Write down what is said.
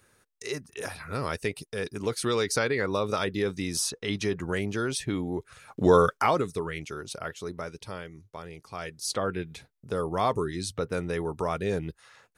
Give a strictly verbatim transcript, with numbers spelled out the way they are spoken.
It, I don't know. I think it, it looks really exciting. I love the idea of these aged Rangers who were out of the Rangers, actually, by the time Bonnie and Clyde started their robberies, but then they were brought in